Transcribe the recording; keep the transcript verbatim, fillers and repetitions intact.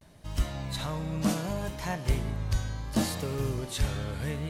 छाउन थाले जस्तो छ है